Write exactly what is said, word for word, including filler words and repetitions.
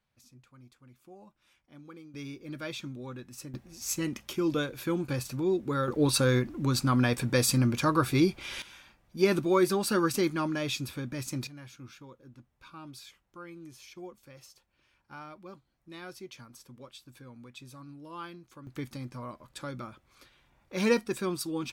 in twenty twenty-four and winning the Innovation Award at the Saint Kilda Film Festival, where it also was nominated for Best Cinematography. Yeah, the boys also received nominations for Best International Short at the Palm Springs Short Fest. Uh, well, now's your chance to watch the film, which is online from fifteenth of October. Ahead of the film's launch